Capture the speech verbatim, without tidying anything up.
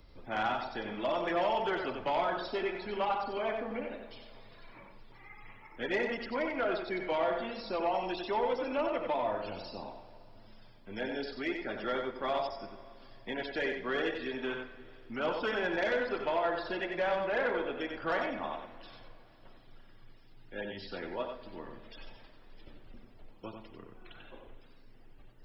the past, and lo and behold, there's a barge sitting two lots away from it. And in between those two barges, along the shore, was another barge I saw. And then this week, I drove across the interstate bridge into Milton, and there's a barge sitting down there with a big crane on it. And you say, what world? What world?